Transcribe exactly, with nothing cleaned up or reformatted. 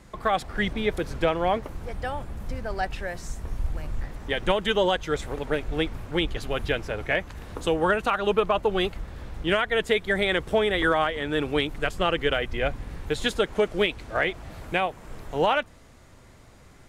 Across creepy if it's done wrong. Yeah, don't do the lecherous wink. Yeah, don't do the lecherous wink is what Jen said, okay? So we're gonna talk a little bit about the wink. You're not gonna take your hand and point at your eye and then wink. That's not a good idea. It's just a quick wink, all right? Now, a lot of